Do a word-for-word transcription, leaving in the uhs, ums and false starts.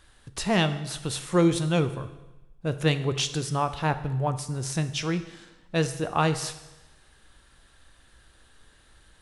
The Thames was frozen over, a thing which does not happen once in a century, as the ice